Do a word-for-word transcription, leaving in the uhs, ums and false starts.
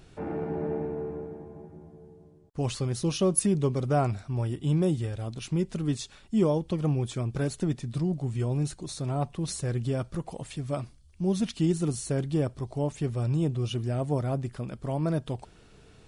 Poštovani slušalci, dobar dan. Moje ime je Radoš Mitrović i u Autogramu ću vam predstaviti drugu violinsku sonatu Sergeja Prokofjeva. Muzički izraz Sergeja Prokofjeva nije doživljavao radikalne promene tokom